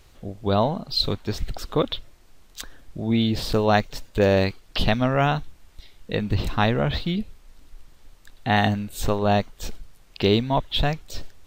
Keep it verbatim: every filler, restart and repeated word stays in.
well, so this looks good. We select the camera in the hierarchy and select game object